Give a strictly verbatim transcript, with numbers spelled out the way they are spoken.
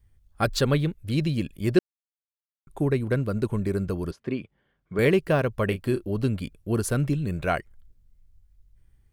அச்சமயம் வீதியில் எதிர்ப் கூடையுடன் வந்து கொண்டிருந்த ஒரு ஸ்திரீ வேளைக்காரப் படைக்கு ஒதுங்கி ஒரு சந்தில் நின்றாள்.